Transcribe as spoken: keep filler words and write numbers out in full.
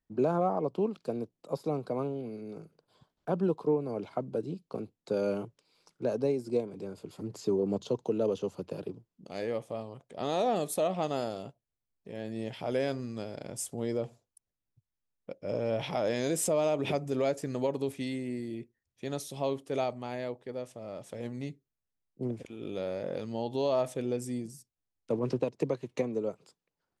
قبلها بقى على طول كانت اصلا كمان قبل كورونا والحبة دي كنت آه، لا دايس جامد يعني في الفانتسي والماتشات كلها بشوفها تقريبا. ايوه فاهمك. انا انا بصراحة انا يعني حاليا آه، اسمه ايه ده، أه ح- يعني لسه بلعب لحد دلوقتي، ان برضو في في ناس صحابي بتلعب معايا وكده، فا- فاهمني. مم. ال- الموضوع في اللذيذ. طب وانت ترتيبك الكام دلوقتي؟